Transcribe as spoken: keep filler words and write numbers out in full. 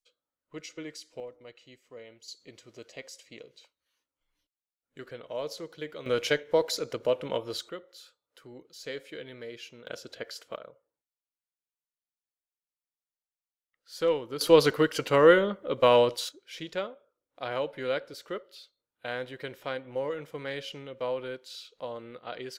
which will export my keyframes into the text field. You can also click on the checkbox at the bottom of the script to save your animation as a text file. So this was a quick tutorial about Cheetah. I hope you liked the script, and you can find more information about it on A E's